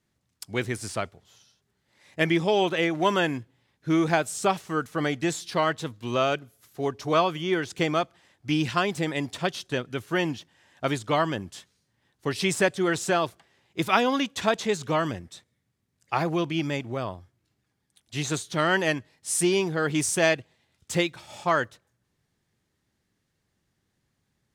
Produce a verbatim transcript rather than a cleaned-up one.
with his disciples. And behold, a woman who had suffered from a discharge of blood for twelve years came up behind him and touched the fringe of his garment. For she said to herself, if I only touch his garment, I will be made well. Jesus turned and seeing her, he said, take heart,